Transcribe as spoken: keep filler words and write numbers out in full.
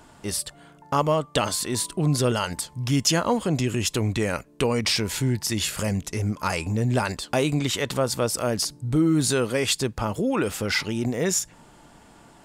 ist. Aber das ist unser Land. Geht ja auch in die Richtung, der Deutsche fühlt sich fremd im eigenen Land. Eigentlich etwas, was als böse rechte Parole verschrien ist,